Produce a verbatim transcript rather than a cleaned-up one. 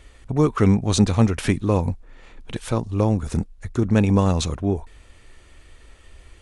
The workroom wasn't a hundred feet long, but it felt longer than a good many miles I'd walked.